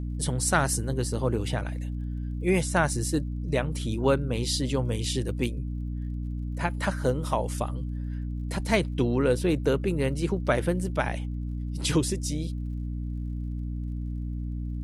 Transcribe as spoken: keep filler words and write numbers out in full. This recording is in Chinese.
是从 SARS 那个时候留下来的，因为 SARS 是量体温没事就没事的病，它它很好防，它太毒了，所以得病人几乎百分之百九十几